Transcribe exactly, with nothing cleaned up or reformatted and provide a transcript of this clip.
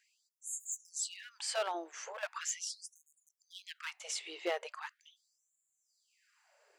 Selon vous, le processus n'a pas été suivi adéquatement.